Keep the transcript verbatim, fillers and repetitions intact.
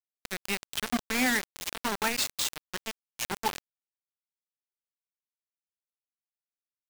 True marriage, true relationship, true